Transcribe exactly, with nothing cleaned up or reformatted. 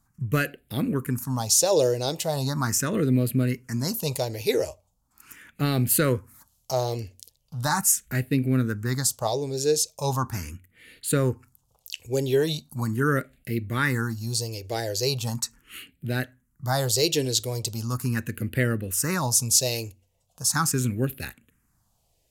but I'm working for my seller and I'm trying to get my seller the most money and they think I'm a hero. Um, so um, that's, I think, one of the biggest problems is overpaying. So when you're when you're a buyer using a buyer's agent, that buyer's agent is going to be looking at the comparable sales and saying, this house isn't worth that.